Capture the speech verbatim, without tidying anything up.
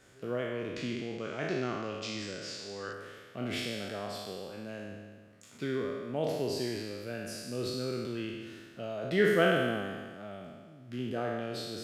the right way to people, but I did not love Jesus or understand the gospel. And then through a multiple series of events, most notably uh, a dear friend of mine uh, being diagnosed with